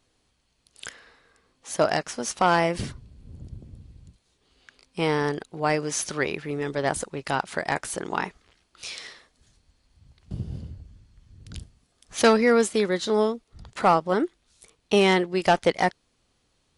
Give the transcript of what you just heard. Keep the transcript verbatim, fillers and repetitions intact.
So x was five and y was three. Remember, that's what we got for x and y. So here was the original problem, and we got that x